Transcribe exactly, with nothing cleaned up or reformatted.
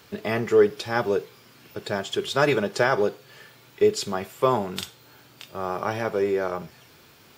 an Android tablet attached to it. It's not even a tablet, it's my phone. Uh, I have a um,